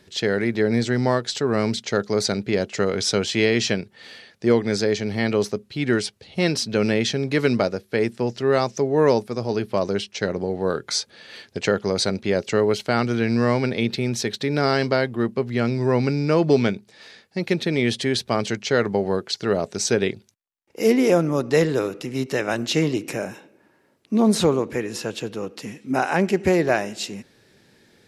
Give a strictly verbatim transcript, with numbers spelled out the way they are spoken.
Charity during his remarks to Rome's Cercolo San Pietro Association. The organization handles the Peter's Pence donation given by the faithful throughout the world for the Holy Father's charitable works. The Cercolo San Pietro was founded in Rome in eighteen sixty-nine by a group of young Roman noblemen and continues to sponsor charitable works throughout the city. Egli è un modello di vita evangelica, non solo per i sacerdoti, ma anche per i laici.